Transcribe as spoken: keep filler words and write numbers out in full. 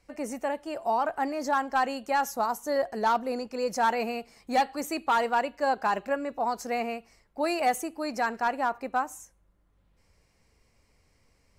किसी तरह की और अन्य जानकारी, क्या स्वास्थ्य लाभ लेने के लिए जा रहे हैं या किसी पारिवारिक कार्यक्रम में पहुंच रहे हैं, कोई ऐसी कोई जानकारी आपके पास?